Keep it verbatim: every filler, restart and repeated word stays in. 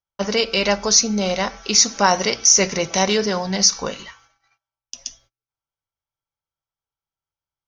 Su madre era cocinera y su padre secretario de una escuela.